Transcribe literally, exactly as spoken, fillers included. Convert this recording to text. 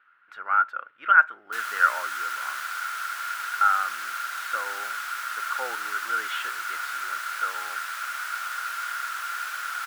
Toronto. You don't have to live there all year long. Um, so the cold really shouldn't get to you until